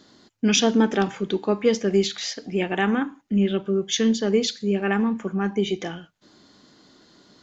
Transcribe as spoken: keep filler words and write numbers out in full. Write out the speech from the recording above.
No s'admetran fotocòpies de discs diagrama ni reproduccions de disc diagrama en format digital.